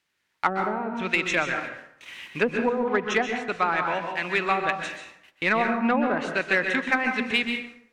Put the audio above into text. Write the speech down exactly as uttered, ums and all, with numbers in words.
are at odds with each other. This world rejects the Bible, and we love it. You know, I've noticed that there are two kinds of people